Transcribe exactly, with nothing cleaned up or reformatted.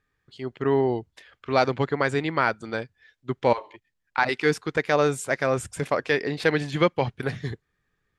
Um pouquinho pro, pro lado um pouquinho mais animado, né? Do pop. Aí que eu escuto aquelas, aquelas que você fala, que a gente chama de diva pop, né?